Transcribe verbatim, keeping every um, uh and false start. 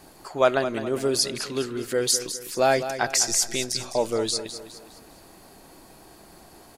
Quad-line maneuvers include reverse flight, axis spins, hovers.